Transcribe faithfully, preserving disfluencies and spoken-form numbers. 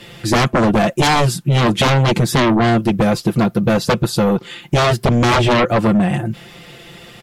example of that is, you know, generally considered one of the best, if not the best episode, is The Measure of a Man.